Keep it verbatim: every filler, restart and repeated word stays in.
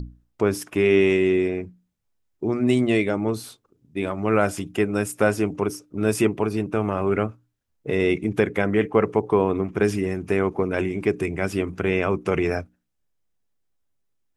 pues que un niño, digamos, digámoslo así, que no está cien por ciento, no es cien por ciento maduro, eh, intercambie el cuerpo con un presidente o con alguien que tenga siempre autoridad.